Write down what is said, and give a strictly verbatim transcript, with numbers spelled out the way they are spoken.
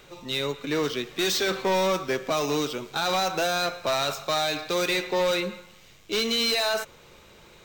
Неуклюжие пешеходы по лужам, а вода по асфальту рекой. И неясно